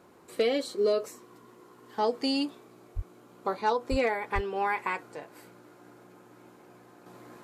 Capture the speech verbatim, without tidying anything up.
Fish looks healthy or healthier and more active.